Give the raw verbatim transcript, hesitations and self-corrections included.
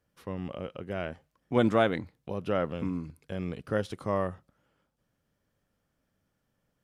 from a, a guy. When driving? While driving. Mm. And he crashed the car.